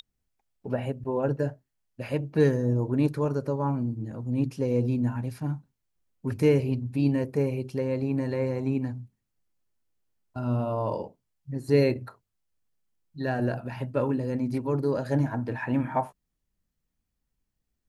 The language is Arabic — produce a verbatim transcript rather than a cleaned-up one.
وبحب وردة. بحب أغنية وردة طبعا، أغنية ليالينا، عارفها؟ وتاهت بينا تاهت ليالينا ليالينا. آه. مزاج. لا لا، بحب أوي الأغاني دي برضو، أغاني عبد الحليم حافظ.